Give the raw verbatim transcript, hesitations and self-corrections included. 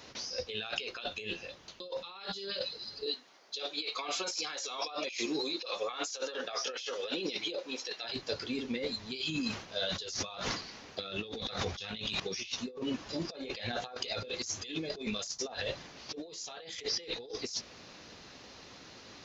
इलाके का दिल है। तो आज जब ये कॉन्फ्रेंस यहाँ इस्लामाबाद में शुरू हुई तो अफगान सदर डॉक्टर अशरफ गनी ने भी अपनी इफ्तिताही तकरीर में यही जज्बात लोगों तक पहुँचाने की कोशिश की, और उन, उनका ये कहना था कि अगर इस दिल में कोई मसला है तो वो सारे खित्ते को इस